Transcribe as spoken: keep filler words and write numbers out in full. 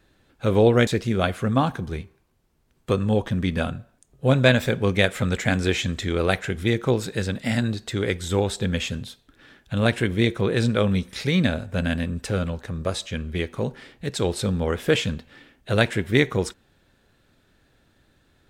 have already city life remarkably, but more can be done. One benefit we'll get from the transition to electric vehicles is an end to exhaust emissions. An electric vehicle isn't only cleaner than an internal combustion vehicle, it's also more efficient. Electric vehicles